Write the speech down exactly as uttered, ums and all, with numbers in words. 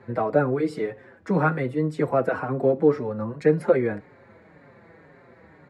导弹威胁，驻韩美军计划在韩国部署能侦测院。